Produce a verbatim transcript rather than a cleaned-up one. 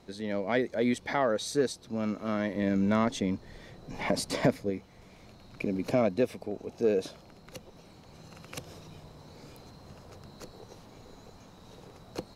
You know, I, I use power assist when I am notching. That's definitely going to be kind of difficult with this.